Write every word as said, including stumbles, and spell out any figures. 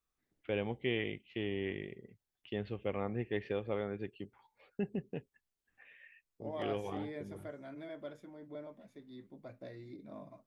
Esperemos que, que, que Enzo Fernández y Caicedo salgan de ese equipo. Oh, Porque los van a así, Enzo quemar. Fernández me parece muy bueno para ese equipo, para estar ahí, no.